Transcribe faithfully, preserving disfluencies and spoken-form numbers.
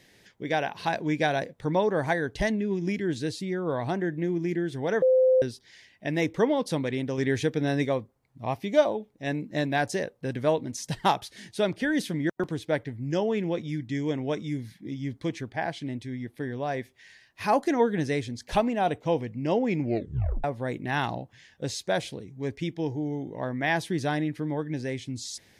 We got to, we got to promote or hire ten new leaders this year or a hundred new leaders or whatever it is. And they promote somebody into leadership and then they go, off you go. And, and that's it. The development stops. So I'm curious from your perspective, knowing what you do and what you've, you've put your passion into your, for your life, how can organizations coming out of COVID, knowing what we have right now, especially with people who are mass resigning from organizations,